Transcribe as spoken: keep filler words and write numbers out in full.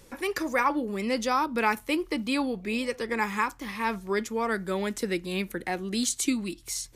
I think Corral will win the job, but I think the deal will be that they're going to have to have Bridgewater go into the game for at least two weeks.